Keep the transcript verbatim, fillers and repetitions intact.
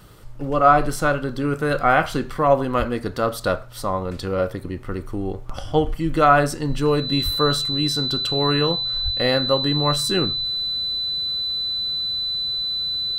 what I decided to do with it, I actually probably might make a dubstep song into it. I think it'd be pretty cool. Hope you guys enjoyed the first Reason tutorial, and there'll be more soon.